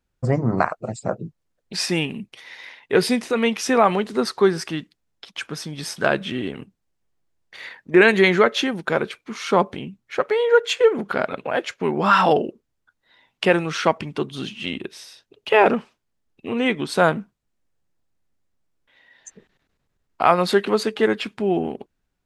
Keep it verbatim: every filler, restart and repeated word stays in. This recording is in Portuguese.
fazendo nada, sabe? Sim. Eu sinto também que, sei lá, muitas das coisas que, que tipo assim, de cidade grande é enjoativo, cara. Tipo, shopping. Shopping é enjoativo, cara. Não é tipo, uau, quero ir no shopping todos os dias. Não quero. Não ligo, sabe? A não ser que você queira, tipo.